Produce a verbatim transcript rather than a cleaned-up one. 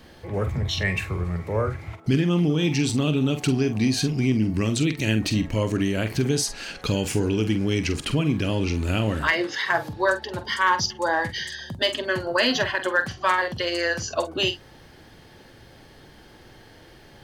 Work in exchange for room and board. Minimum wage is not enough to live decently in New Brunswick. Anti-poverty activists call for a living wage of twenty dollars an hour. I have worked in the past where making minimum wage, I had to work five days a week.